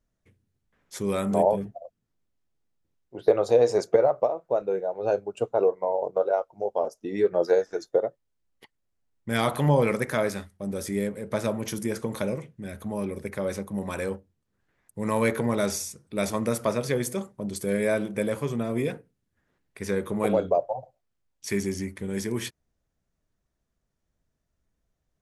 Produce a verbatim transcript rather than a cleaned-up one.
sudando y No, todo. usted no se desespera, pa, cuando digamos hay mucho calor, no, no le da como fastidio, no se desespera. Me daba como dolor de cabeza. Cuando así he, he pasado muchos días con calor, me da como dolor de cabeza, como mareo. Uno ve como las, las ondas pasar, ¿se ha visto? Cuando usted ve al- de lejos una vida, que se ve como Como el el... vapor. Sí, sí, sí, que uno dice, uy,